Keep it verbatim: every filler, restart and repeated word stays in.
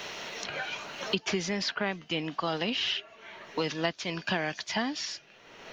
It is inscribed in Gaulish with Latin characters.